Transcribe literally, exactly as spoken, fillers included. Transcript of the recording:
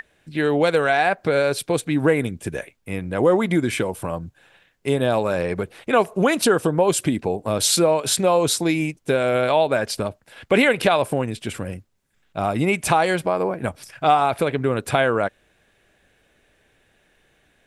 your weather app, uh, it's supposed to be raining today in uh, where we do the show from in L A. But, you know, winter for most people, uh, so, snow, sleet, uh, all that stuff. But here in California, it's just rain. Uh, you need tires, by the way? No, uh, I feel like I'm doing a tire rack.